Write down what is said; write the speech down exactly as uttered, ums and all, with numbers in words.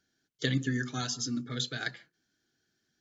getting through your classes in the post-bac.